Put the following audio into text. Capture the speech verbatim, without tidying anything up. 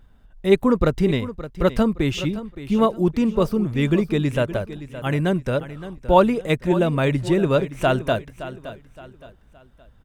एकूण प्रथिने प्रथम पेशी किंवा ऊतींपासून वेगळी केली जातात आणि नंतर पॉलीॲक्रिलामाइड जेलवर चालतात.